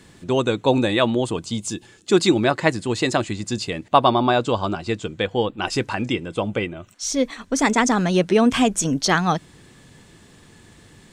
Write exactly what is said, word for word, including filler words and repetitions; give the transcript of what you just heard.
很多的功能要摸索机制，究竟我们要开始做线上学习之前，爸爸妈妈要做好哪些准备或哪些盘点的装备呢？是，我想家长们也不用太紧张哦。